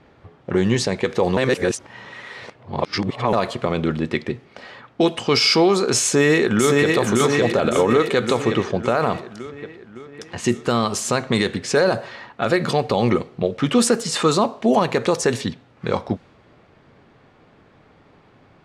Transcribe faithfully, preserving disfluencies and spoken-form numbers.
Le nu, c'est un capteur noir qui permet de le détecter. Autre chose, c'est le capteur photo frontal. Alors le capteur photo frontal, c'est un cinq mégapixels avec grand angle. Bon, plutôt satisfaisant pour un capteur de selfie. D'ailleurs, coucou.